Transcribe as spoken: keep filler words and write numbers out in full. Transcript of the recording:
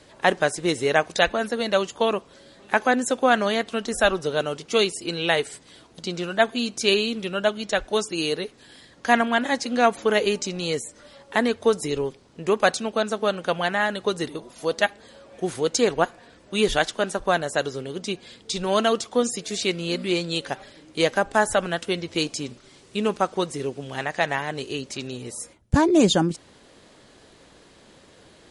ari pasi pezera kuti akwanise kuenda kuchikoro, akwanise kuwana ya tinoti sarudzo kana kuti choice in life kuti ndinoda kuitei, ndinoda kuita course here. Kana mwana achinge apfuura eighteen years ane kodzero, ndo patinokwanisa kuwanika mwana ane kodzero yekuvhota, kuvhoterwa uye zvachikwanisa kuwana sarudzo nekuti tinoona kuti constitution yedu yenyika yakapasa muna twenty thirteen inopa kodzero kumwana kana ane eighteen years. Pane zvamu